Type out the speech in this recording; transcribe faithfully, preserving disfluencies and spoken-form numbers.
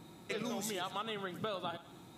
My name rings bells. I